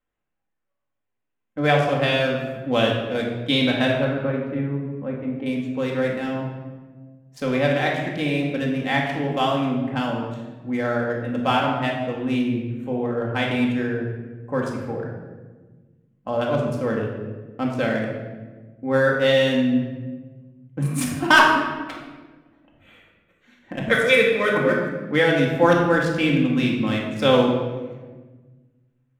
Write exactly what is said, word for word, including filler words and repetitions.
And we also have, what, a game ahead of everybody too, like, in games played right now. So we have an extra game, but in the actual volume count, we are in the bottom half of the league for High Danger Corsi four. Oh, that wasn't sorted. I'm sorry. We're in fourth worst. We are the fourth worst team in the league, Mike. So